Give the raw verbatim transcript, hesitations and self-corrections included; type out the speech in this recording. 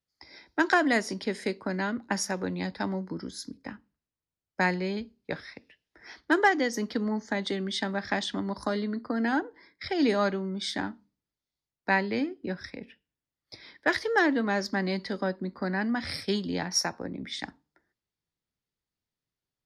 من قبل از اینکه فکر کنم عصبانیتمو بروز میدم. بله یا خیر. من بعد از اینکه منفجر میشم و خشممو خالی میکنم خیلی آروم میشم. بله یا خیر. وقتی مردم از من انتقاد میکنن من خیلی عصبانی میشم.